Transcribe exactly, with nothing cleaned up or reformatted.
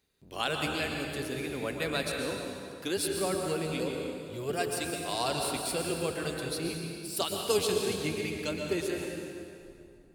Bharat England మధ్య జరిగిన one day మ్యాచ్లో క్రిస్ బ్రాడ్ బౌలింగ్లో యువరాజ్ సింగ్ ఆరు సిక్సర్లు కొట్టడం చూసి సంతోషంతో ఎగిరి గంతేశాడు.